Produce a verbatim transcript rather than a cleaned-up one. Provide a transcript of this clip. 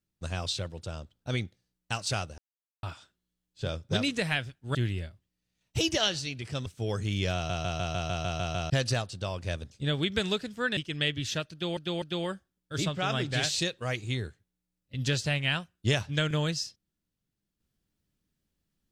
the house several times. I mean, outside the house. Ah. So that, we need to have a studio. He does need to come before he uh, heads out to dog heaven. You know, we've been looking for an. He can maybe shut the door, door, door, or He'd something like that. He'd probably just sit right here and just hang out. Yeah, no noise.